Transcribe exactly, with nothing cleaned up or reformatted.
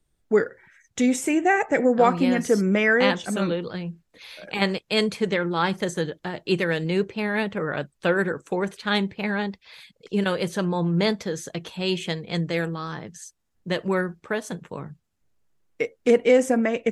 we're, do you see that? That we're walking oh, yes. into marriage? Absolutely. I mean, and into their life as a uh, either a new parent or a third or fourth time parent. You know, it's a momentous occasion in their lives that we're present for. It, it is amazing.